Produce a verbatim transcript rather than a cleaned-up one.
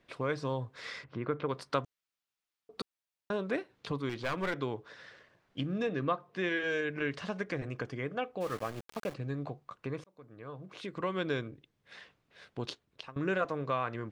좋아해서 이것저것 듣다 하는데 저도 이제 아무래도 있는 음악들을 찾아 듣게 되니까 되게 옛날 거를 많이 하게 되는 것 같긴 했었거든요. 혹시 그러면은 뭐 장르라던가 아니면